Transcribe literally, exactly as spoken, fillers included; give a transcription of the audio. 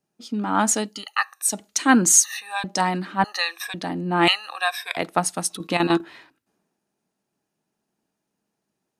Maße die Akzeptanz für dein Handeln, für dein Nein oder für etwas, was du gerne